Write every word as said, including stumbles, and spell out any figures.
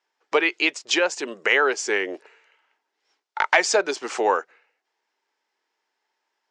But it, it's just embarrassing. I've said this before.